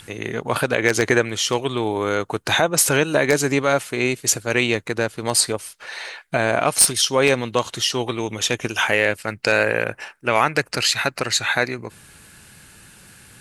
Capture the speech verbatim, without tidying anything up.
إيه، واخد اجازه كده من الشغل، وكنت حابب استغل الاجازه دي بقى في ايه، في سفريه كده، في مصيف. آه، افصل شويه من ضغط الشغل ومشاكل الحياه. فانت آه، لو عندك ترشيحات ترشحها لي يبقى.